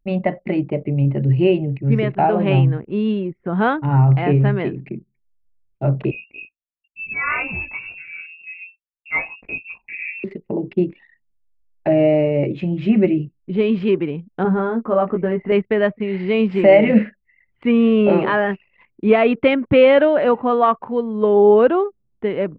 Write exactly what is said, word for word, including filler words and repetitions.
Pimenta preta é a pimenta do reino que você Pimenta do fala ou não? reino. Isso, aham. Ah, ok, Essa ok, mesmo. ok. Ok. Você falou que é, gengibre? Gengibre. Aham. Coloco dois, três pedacinhos de gengibre. Sério? Sim. Oh, a- E aí, tempero, eu coloco louro, te- é,